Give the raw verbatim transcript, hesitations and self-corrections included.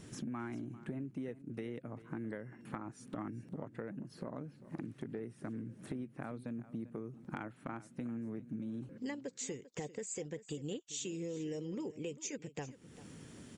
It's my twentieth day of hunger fast on water and salt, and today some three thousand people are fasting with me. Number two, Tata Sembatini, Shiyulumlu, Lecture Patang.